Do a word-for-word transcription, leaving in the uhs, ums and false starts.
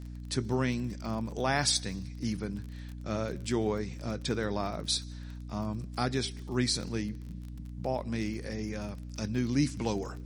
to bring um, lasting, even uh, joy uh, to their lives. Um, I just recently bought me a uh, a new leaf blower.